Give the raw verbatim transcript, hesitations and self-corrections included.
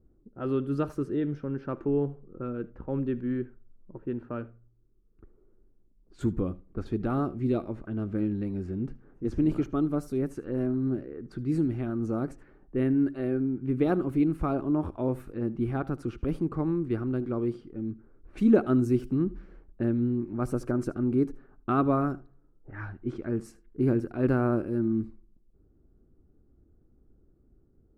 Also du sagst es eben schon, Chapeau, äh, Traumdebüt, auf jeden Fall. Super, dass wir da wieder auf einer Wellenlänge sind. Jetzt bin ich gespannt, was du jetzt ähm, zu diesem Herrn sagst, denn ähm, wir werden auf jeden Fall auch noch auf äh, die Hertha zu sprechen kommen. Wir haben dann, glaube ich, ähm, viele Ansichten, ähm, was das Ganze angeht, aber ja, ich als, ich als alter... Ähm,